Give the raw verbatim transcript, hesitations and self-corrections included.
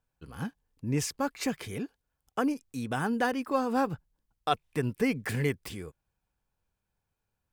निष्पक्ष खेल अनि इमानदारीको अभाव अत्यन्तै घृणित थियो।